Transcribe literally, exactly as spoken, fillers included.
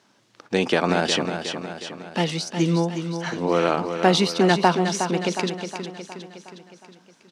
d'incarnation. Pas juste des mots, voilà. Pas juste une apparence, mais quelque chose.